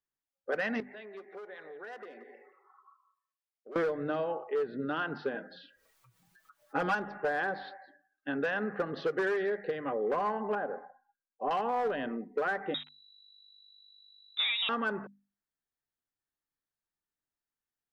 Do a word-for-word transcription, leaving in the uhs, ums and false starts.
But anything you put in red ink, we'll know is nonsense. A month passed, and then from Siberia came a long letter, all in black ink. Common